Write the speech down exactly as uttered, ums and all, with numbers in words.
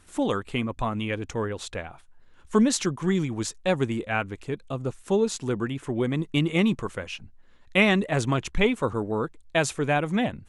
Fuller came upon the editorial staff, for Mister Greeley was ever the advocate of the fullest liberty for women in any profession, and as much pay for her work as for that of men.